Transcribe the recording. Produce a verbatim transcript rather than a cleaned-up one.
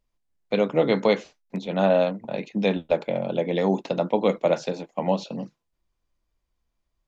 Pero creo que puede funcionar. Hay gente a la que, a la que le gusta, tampoco es para hacerse famoso, ¿no?